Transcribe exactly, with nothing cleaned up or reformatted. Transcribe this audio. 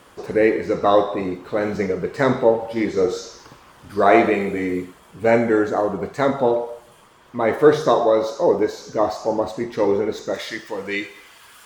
Today is about the cleansing of the temple, Jesus driving the vendors out of the temple. My first thought was, oh, this gospel must be chosen especially for the